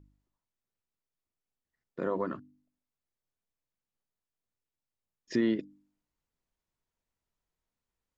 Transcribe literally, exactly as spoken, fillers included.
Pero bueno, sí,